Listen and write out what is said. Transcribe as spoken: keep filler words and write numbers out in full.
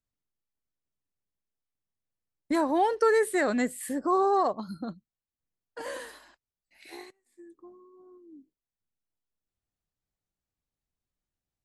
いや、本当ですよね。すごい。すごい。